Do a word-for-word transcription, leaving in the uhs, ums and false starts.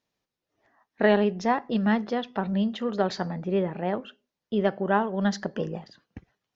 Realitzà imatges per nínxols del cementiri de Reus i decorà algunes capelles.